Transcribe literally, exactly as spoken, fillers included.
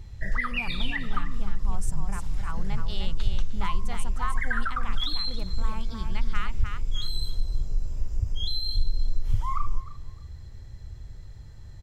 ที่เนี่ยไม่มีน้ำเพียงพอสำหรับเขานั่นเองไหนจะสภาพภูมิอากาศที่เปลี่ยนแปลงอีกนะคะ